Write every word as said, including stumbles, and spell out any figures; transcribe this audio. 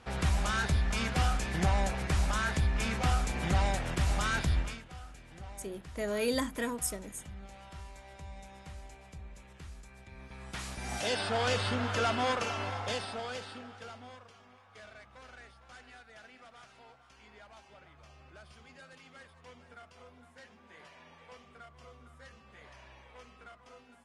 Sí, te doy las tres opciones. Eso es un clamor, eso es un clamor que recorre España de arriba abajo y de abajo arriba. La subida del I V A es contraproducente, contraproducente, contraproducente.